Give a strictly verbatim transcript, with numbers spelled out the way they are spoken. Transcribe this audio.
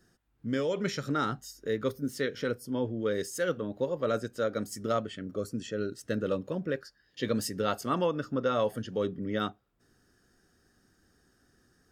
מאוד משכנעת. Ghost in the Shell עצמו הוא סרט במקור, אבל אז יצא גם סדרה בשם Ghost in the Shell Standalone Complex, שגם הסדרה עצמה מאוד נחמדה, האופן שבו היא בנויה